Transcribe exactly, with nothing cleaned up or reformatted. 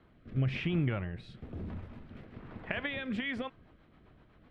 Machine gunners. Heavy M Gs on